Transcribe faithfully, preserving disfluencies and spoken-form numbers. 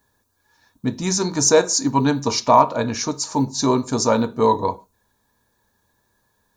Mit diesem Gesetz übernimmt der Staat eine Schutzfunktion für seine Bürger.